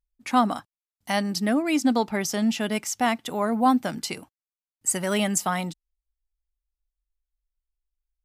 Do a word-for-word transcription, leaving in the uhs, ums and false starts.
trauma, and no reasonable person should expect or want them to. Civilians find